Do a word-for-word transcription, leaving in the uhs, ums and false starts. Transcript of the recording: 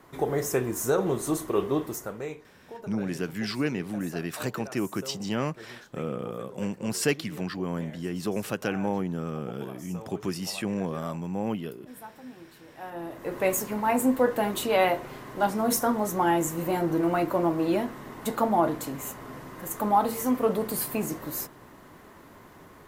Nous, on les a vus jouer, mais vous les avez fréquentés au quotidien. Euh, on, on sait qu'ils vont jouer en N B A. Ils auront fatalement une, une proposition à un moment. Il y a... Eu penso que o mais importante é nós não estamos mais vivendo numa economia de commodities. As commodities são produtos físicos.